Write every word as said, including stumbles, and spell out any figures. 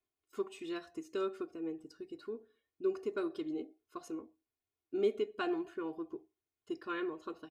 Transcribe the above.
faut que tu gères tes stocks, faut que tu amènes tes trucs et tout. Donc t'es pas au cabinet, forcément. Mais t'es pas non plus en repos. T'es quand même en train de faire